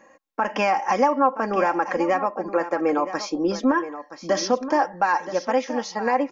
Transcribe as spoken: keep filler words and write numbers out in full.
perquè allà on el panorama cridava completament al pessimisme, de sobte va i apareix un escenari